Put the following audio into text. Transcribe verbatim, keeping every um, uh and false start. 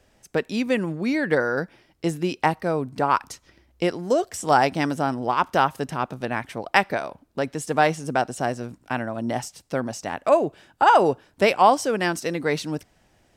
But even weirder is the Echo Dot. It looks like Amazon lopped off the top of an actual Echo. Like this device is about the size of, I don't know, a Nest thermostat. Oh, oh, they also announced integration with